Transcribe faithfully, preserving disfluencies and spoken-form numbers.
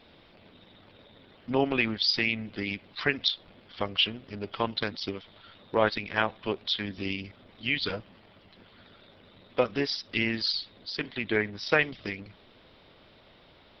Normally we've seen the print function in the contents of writing output to the user, but this is simply doing the same thing